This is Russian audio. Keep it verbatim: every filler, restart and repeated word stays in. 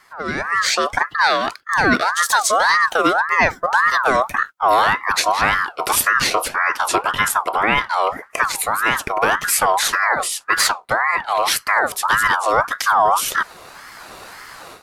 Шита очень жаль это слышать. Хотите показать мне? Кажется, знаете, как бы это совершалось. Значит, да, что в телевизоре дело такое.